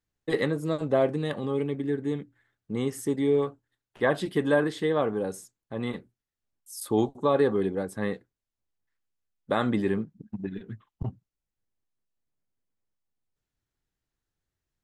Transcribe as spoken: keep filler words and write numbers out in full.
Ve en azından derdi ne onu öğrenebilirdim. Ne hissediyor? Gerçi kedilerde şey var biraz. Hani soğuk var ya böyle biraz. Hani ben bilirim.